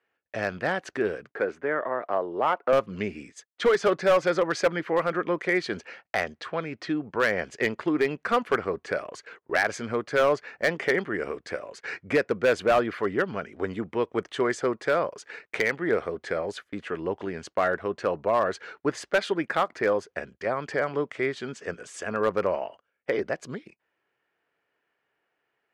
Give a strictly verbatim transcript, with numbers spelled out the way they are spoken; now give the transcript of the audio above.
And that's good, because there are a lot of me's. Choice Hotels has over seventy-four hundred locations and twenty-two brands, including Comfort Hotels, Radisson Hotels, and Cambria Hotels. Get the best value for your money when you book with Choice Hotels. Cambria Hotels feature locally inspired hotel bars with specialty cocktails and downtown locations in the center of it all. Hey, that's me.